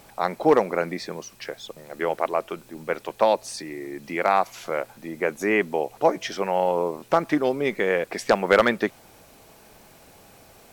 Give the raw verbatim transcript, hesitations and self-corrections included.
ha ancora un grandissimo successo. Abbiamo parlato di Umberto Tozzi, di Raff, di Gazebo, poi ci sono tanti nomi che, che stiamo veramente